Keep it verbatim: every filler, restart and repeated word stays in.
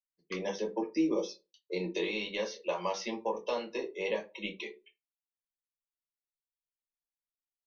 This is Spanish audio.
disciplinas deportivas, entre ellas la más importante era cricket.